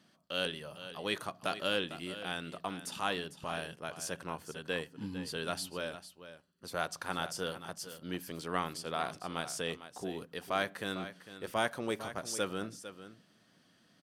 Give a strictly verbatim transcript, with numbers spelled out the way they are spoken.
earlier. earlier. I wake up that wake early, up that early and, and I'm tired by like the second half of the day. Mm-hmm. So that's where that's where that's where I had to kind of had to had to move things around. So that I might say, cool, if I can if I can wake up at seven,